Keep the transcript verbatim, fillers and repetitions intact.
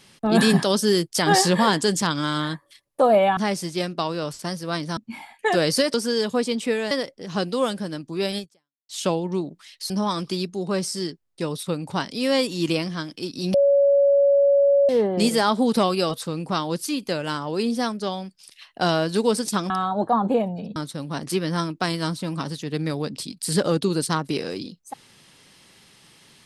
一定都是讲实话很正常啊。对啊，太时间保有三十万以上，对，所以都是会先确认。很多人可能不愿意讲收入，通常第一步会是有存款，因为以联行银你只要户头有存款，我记得啦，我印象中呃，如果是长啊，我刚好骗你啊，存款基本上办一张信用卡是绝对没有问题，只是额度的差别而已。